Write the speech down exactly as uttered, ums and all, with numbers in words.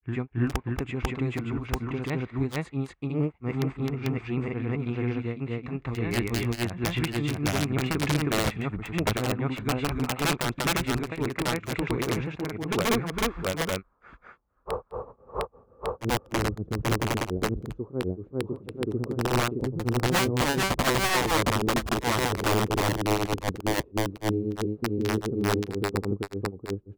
ludziom, ludziom, te wziąć potwierdzę, że ludziom, ludziom, że tu jest nic i nie my nie nie że że im że nie że że im tam tam jest to dla siebie że nie nie się to nie wydaje nie być mógł że nie się że że tam tam tam gdzie to jest to jest to jest że tak było słuchaj słuchaj